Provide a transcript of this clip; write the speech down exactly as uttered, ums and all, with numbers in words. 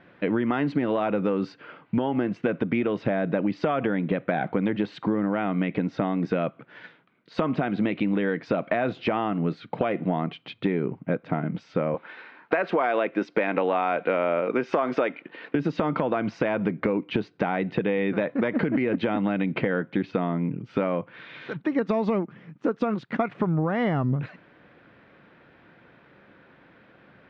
It reminds me a lot of those moments that the Beatles had that we saw during Get Back, when they're just screwing around, making songs up, sometimes making lyrics up, as John was quite wont to do at times. So that's why I like this band a lot. Uh, there's songs like, there's a song called I'm Sad the Goat Just Died Today. That that could be a John Lennon character song. So I think it's also, that song's cut from Ram.